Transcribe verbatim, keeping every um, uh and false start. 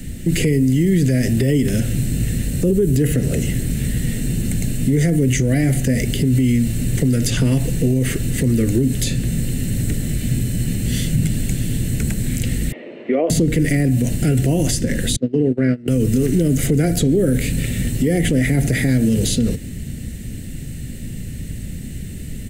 You can use that data a little bit differently. You have a draft that can be from the top or from the root. You also can add a boss there, so a little round node. You know, for that to work, you actually have to have little cinnamon.